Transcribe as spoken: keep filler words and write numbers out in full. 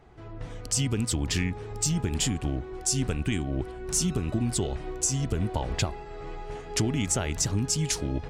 基本组织、基本制度、基本队伍、基本工作、基本保障，着力在强基础、